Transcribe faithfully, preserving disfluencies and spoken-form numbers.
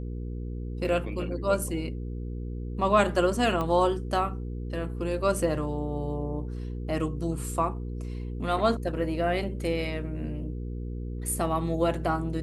Per alcune Raccontami qualcosa. cose, ma guarda, lo sai, una volta per alcune cose ero, ero buffa. Una volta praticamente mh, stavamo guardando